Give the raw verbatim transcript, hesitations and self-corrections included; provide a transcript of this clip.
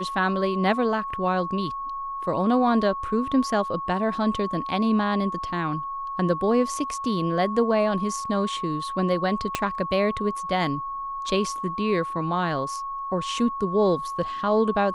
family never lacked wild meat, for Onawanda proved himself a better hunter than any man in the town, and the boy of sixteen led the way on his snowshoes when they went to track a bear to its den, chase the deer for miles, or shoot the wolves that howled about